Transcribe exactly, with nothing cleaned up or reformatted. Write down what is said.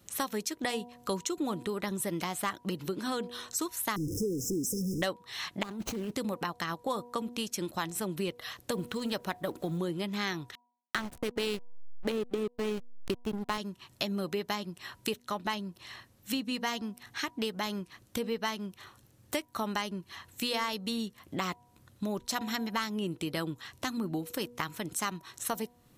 So với trước đây, cấu trúc nguồn thu đang dần đa dạng, bền vững hơn, giúp giảm thiểu rủi ro hoạt động. Đáng chú ý từ một báo cáo của công ty chứng khoán Rồng Việt, tổng thu nhập hoạt động của mười ngân hàng a tê bê, bê đê bê, Vietinbank, em bê Bank, Vietcombank, vê bê Bank, hát đê Bank, tê bê Bank, Techcombank, vê i bê đạt một trăm hai mươi ba nghìn tỷ đồng, tăng mười bốn phẩy tám phần trăm so với